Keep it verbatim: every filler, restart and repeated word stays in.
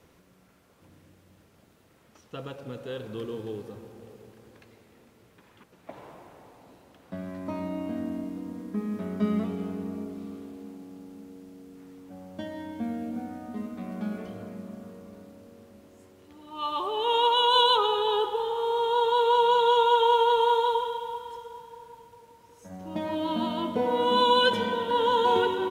Stabat Mater dolorosa.